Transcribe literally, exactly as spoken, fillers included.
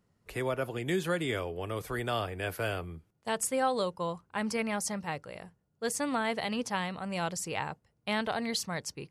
K Y W News Radio, one oh three point nine F M. That's the All Local. I'm Danielle Sampaglia. Listen live anytime on the Odyssey app and on your smart speaker.